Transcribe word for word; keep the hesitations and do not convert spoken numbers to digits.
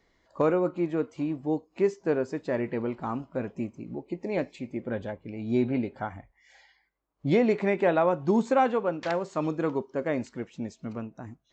कौरवकी जो थी वो किस तरह से चैरिटेबल काम करती थी, वो कितनी अच्छी थी प्रजा के लिए, ये भी लिखा है। ये लिखने के अलावा दूसरा जो बनता है वो समुद्रगुप्त का इंस्क्रिप्शन इसमें बनता है।